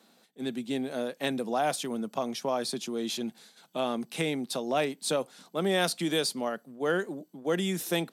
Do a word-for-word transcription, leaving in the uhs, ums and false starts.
in the beginning, uh, end of last year when the Peng Shuai situation um, came to light. So let me ask you this, Mark. Where where do you think